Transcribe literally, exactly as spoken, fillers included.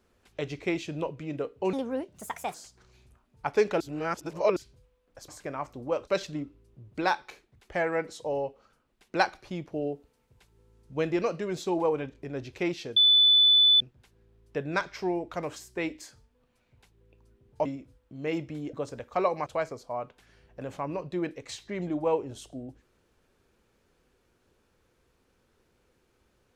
education not being the only route to success. I think as especially gonna have to work, especially black parents or black people, when they're not doing so well in, in education, the natural kind of state of maybe because of the color of my twice as hard, and if I'm not doing extremely well in school,